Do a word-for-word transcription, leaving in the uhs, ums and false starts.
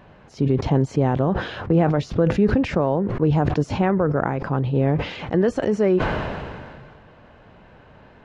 Studio ten Seattle. We have our split view control. We have this hamburger icon here, and this is a